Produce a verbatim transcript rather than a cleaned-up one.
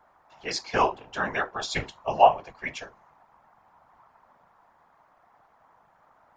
He is killed during their pursuit along with the creature.